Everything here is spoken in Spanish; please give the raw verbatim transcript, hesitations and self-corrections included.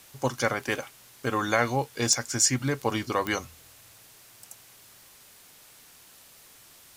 por carretera, pero el lago es accesible por hidroavión.